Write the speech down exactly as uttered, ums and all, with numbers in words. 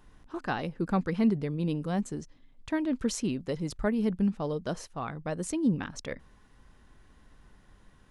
Hawkeye, who comprehended their meaning glances, turned and perceived that his party had been followed thus far by the singing master.